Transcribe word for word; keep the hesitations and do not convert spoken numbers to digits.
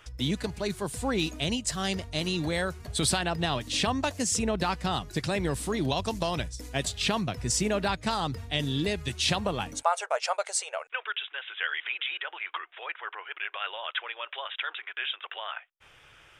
that you can play for free anytime, anywhere. So sign up now at chumba casino dot com to claim your free welcome bonus. That's chumba casino dot com and live the Chumba life. Sponsored by Chumba Casino. No purchase necessary. V G W Group. Void where prohibited by law. twenty-one plus. Terms and conditions apply.